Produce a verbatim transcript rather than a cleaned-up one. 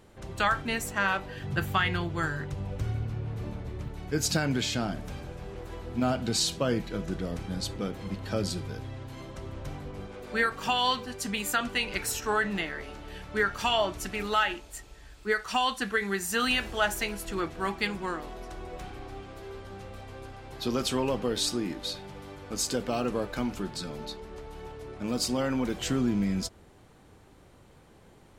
Darkness have the final word. It's time to shine, not despite of the darkness, but because of it. We are called to be something extraordinary. We are called to be light. We are called to bring resilient blessings to a broken world. So let's roll up our sleeves. Let's step out of our comfort zones. And let's learn what it truly means